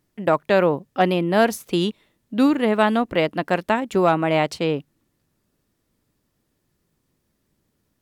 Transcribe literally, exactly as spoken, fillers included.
ડૉક્ટરો અને નર્સથી દૂર રહેવાનો પ્રયત્ન કરતા જોવા મળ્યા છે.